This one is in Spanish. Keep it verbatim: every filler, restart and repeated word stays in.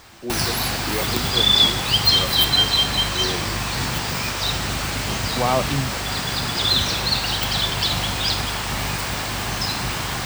punto, activa punto de nuevo, wow.